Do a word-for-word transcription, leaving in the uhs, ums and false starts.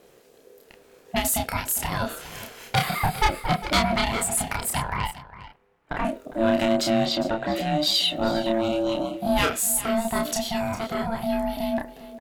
No secret still. Everybody has a secret still, right? Alright, we want to get into your book reviews. What are you reading lately? Yes, I would love to hear about what you're reading.